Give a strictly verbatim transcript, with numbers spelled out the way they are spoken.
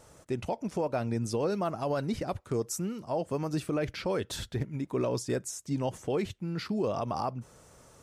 Den Trockenvorgang, den soll man aber nicht abkürzen, auch wenn man sich vielleicht scheut, dem Nikolaus jetzt die noch feuchten Schuhe am Abend